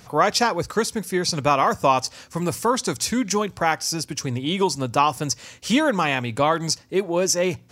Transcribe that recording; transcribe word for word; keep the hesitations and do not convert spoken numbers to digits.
where I chat with Chris McPherson about our thoughts from the first of two joint practices between the Eagles and the Dolphins here in Miami Gardens. It was a